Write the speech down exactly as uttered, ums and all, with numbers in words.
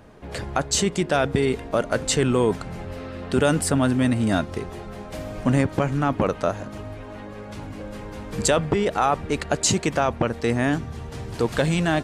अच्छी किताबें और अच्छे लोग तुरंत समझ में नहीं आते, उन्हें पढ़ना पड़ता है। जब भी आप एक अच्छी किताब पढ़ते हैं तो कहीं ना